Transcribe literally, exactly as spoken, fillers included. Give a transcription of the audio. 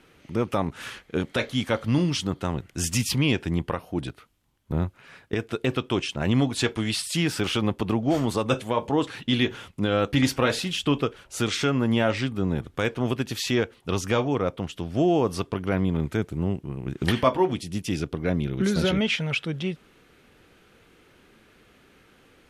да, там, такие, как нужно, там, с детьми это не проходит. Да? Это, это точно. Они могут себя повести совершенно по-другому, задать вопрос или э, переспросить что-то совершенно неожиданное. Поэтому вот эти все разговоры о том, что вот запрограммировано это, ну, вы попробуйте детей запрограммировать. Плюс сначала. Замечено, что дети